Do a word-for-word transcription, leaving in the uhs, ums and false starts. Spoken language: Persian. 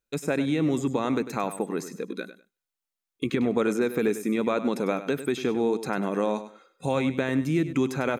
سریع موضوع با هم به توافق رسیده بودن. اینکه مبارزه فلسطینیا باید متوقف بشه و تنها راه پایبندی دو طرف